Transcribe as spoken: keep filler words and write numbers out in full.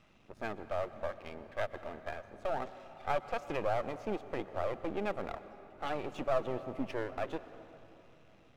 the sounds of dogs barking, traffic going past, and so on. I tested it out, and it seems pretty quiet, but you never know. Hi, it's G Biology in the future. I just